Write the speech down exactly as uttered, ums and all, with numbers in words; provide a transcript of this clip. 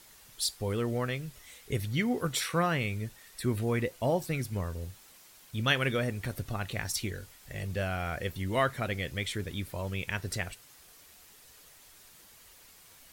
spoiler warning, if you are trying to avoid all things Marvel, you might want to go ahead and cut the podcast here. And uh, if you are cutting it, make sure that you follow me at the Tap